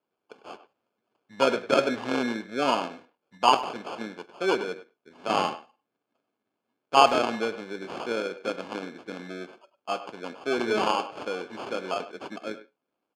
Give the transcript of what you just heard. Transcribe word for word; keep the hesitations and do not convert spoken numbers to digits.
but it doesn't mean sagen, was in the Tode sah. Darum wissen wir, dass es seven hundred is going to move up to them. thirty and a half, so he studied like this.